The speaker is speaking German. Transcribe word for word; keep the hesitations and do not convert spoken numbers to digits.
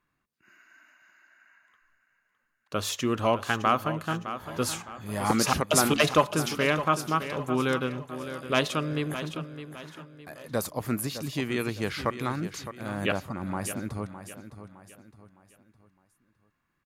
Dass Stuart Hall keinen Ball fangen kann? Das, ja, das, mit Schottland, das vielleicht doch den schweren Pass macht, obwohl er den leicht schon nehmen könnte? Das Offensichtliche wäre hier Schottland, äh, ja. davon am meisten ja. enttäuscht.